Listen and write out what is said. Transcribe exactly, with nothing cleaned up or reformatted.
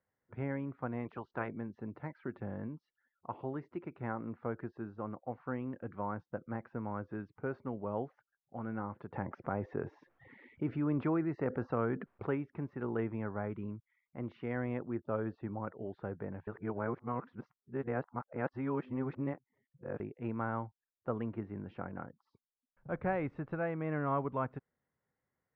Preparing financial statements and tax returns, a holistic accountant focuses on offering advice that maximizes personal wealth on an after-tax basis. If you enjoy this episode, please consider leaving a rating and sharing it with those who might also benefit. Your email, the link is in the show notes. Okay, so today Amina and I would like to